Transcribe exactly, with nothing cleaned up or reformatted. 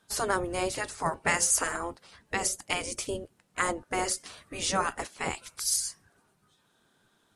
Also nominated for Best Sound, Best Editing, and Best Visual Effects.